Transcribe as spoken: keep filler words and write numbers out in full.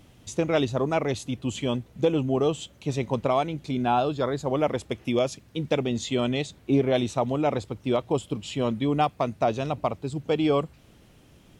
en realizar una restitución de los muros que se encontraban inclinados. Ya realizamos las respectivas intervenciones y realizamos la respectiva construcción de una pantalla en la parte superior.